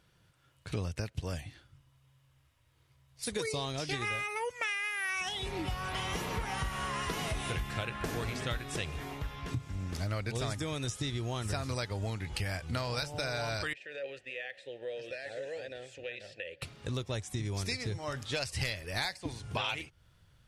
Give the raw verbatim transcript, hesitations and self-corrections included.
Could have let that play. It's a good Sweet song. I'll give you that. Could have cut it before he started singing. I know it did well, sound he's like doing the Stevie Wonder. Sounded like a wounded cat. No, that's the. Oh, I'm pretty sure that was the Axl Rose. The Axl Rose. I know. Sway I know. Snake. It looked like Stevie Wonder. Stevie's too. More just head. Axl's body.